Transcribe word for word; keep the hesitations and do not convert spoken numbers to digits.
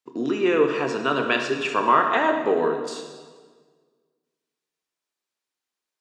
Leo has another message from our ad boards.